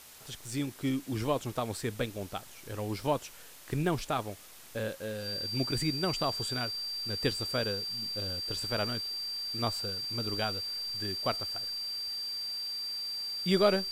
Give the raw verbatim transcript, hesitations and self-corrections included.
que diziam que os votos não estavam a ser bem contados. Eram os votos que não estavam, a, a democracia não estava a funcionar na terça-feira, terça-feira à noite, nossa madrugada de quarta-feira. E agora